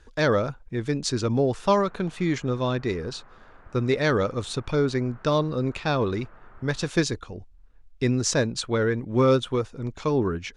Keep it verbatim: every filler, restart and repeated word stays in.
Error evinces a more thorough confusion of ideas than the error of supposing Donne and Cowley metaphysical, in the sense wherein Wordsworth and Coleridge